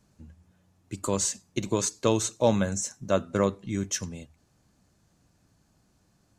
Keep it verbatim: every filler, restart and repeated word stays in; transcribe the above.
Because it was those omens that brought you to me.